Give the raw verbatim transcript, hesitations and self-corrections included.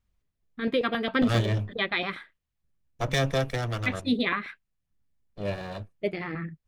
Nanti kapan-kapan bisa Oh ya. ya Kak ya. Oke oke oke aman aman. Kasih ya. Ya. Dadah.